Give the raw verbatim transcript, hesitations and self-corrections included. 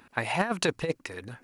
I have depicted